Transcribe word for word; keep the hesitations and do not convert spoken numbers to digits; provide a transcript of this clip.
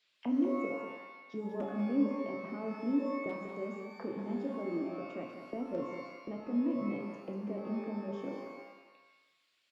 Admitted, you were amazed at how these dusters could magically attract feathers like a magnet in the infomercial.